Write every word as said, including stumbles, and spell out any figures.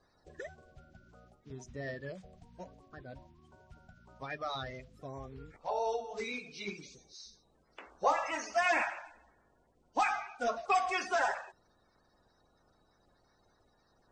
He's dead. Oh, my bad. Bye bye, Fawn. Holy Jesus. What is that? What the fuck is that?